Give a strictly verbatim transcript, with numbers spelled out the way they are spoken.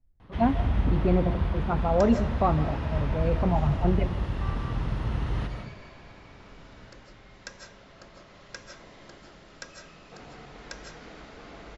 Y tiene como sus a favor y sus contras, porque es como bastante.